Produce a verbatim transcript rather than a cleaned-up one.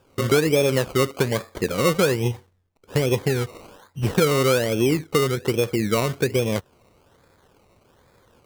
Yo llegar a una ciudad como asquerosa, y... Una cosa... Yo era adicto con el correo gigante, que no...